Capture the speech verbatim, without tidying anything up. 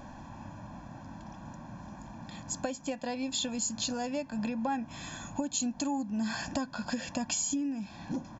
Спасти отравившегося человека грибами очень трудно, так как их токсины